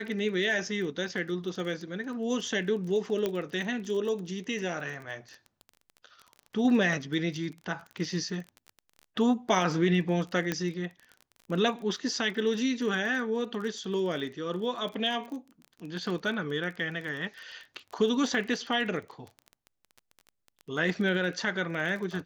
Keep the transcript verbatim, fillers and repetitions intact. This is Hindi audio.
कि नहीं भैया ऐसे ही होता है शेड्यूल तो सब ऐसे। मैंने कहा वो शेड्यूल वो फॉलो करते हैं जो लोग जीते जा रहे हैं मैच। तू मैच भी नहीं जीतता किसी से, तू पास भी नहीं पहुंचता किसी के, मतलब उसकी साइकोलॉजी जो है वो थोड़ी स्लो वाली थी। और वो अपने आप को, जैसे होता है ना, मेरा कहने का है कि खुद को सेटिस्फाइड रखो। लाइफ में अगर अच्छा करना है, कुछ